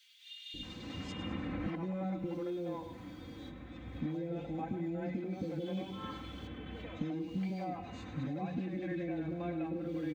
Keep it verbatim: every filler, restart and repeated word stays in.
కూడలిలో పార్టీ నాయకులు ప్రజలు ముఖ్యంగా రాజశేఖర రెడ్డి గారి అభిమానులు అందరూ కూడా